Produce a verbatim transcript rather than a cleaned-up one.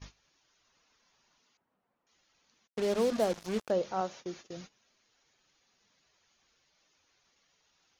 Природа Дикой Африки.